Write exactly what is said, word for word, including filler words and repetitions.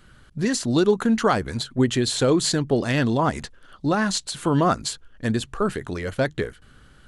This little contrivance, which is so simple and light, lasts for months and is perfectly effective.